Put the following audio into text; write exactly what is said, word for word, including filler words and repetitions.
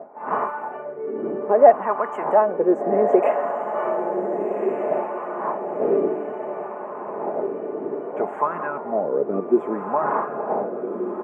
I don't know what you've done, but it's magic. To find out more about this remarkable